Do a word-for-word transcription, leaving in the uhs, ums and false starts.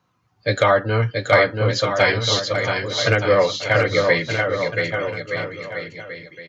A gardener, a gardener, sometimes, sometimes, and a girl carrying a baby.